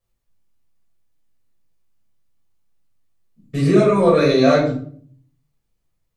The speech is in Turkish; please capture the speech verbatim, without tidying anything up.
Biliyorum orayı ya.